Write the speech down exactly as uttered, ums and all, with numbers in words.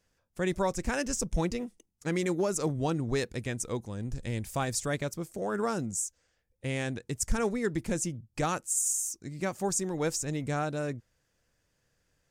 Freddie Peralta, kind of disappointing. I mean, it was a one whip against Oakland and five strikeouts with four earned runs. And it's kind of weird because he got he got four-seamer whiffs and he got a